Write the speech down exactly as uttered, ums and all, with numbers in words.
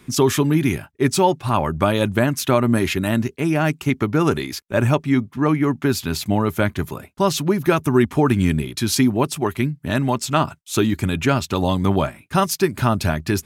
social media. It's all powered by advanced automation and A I capabilities that help you grow your business more effectively. Plus, we've got the reporting you need to see what's working and what's not, so you can adjust along the way. Constant Contact is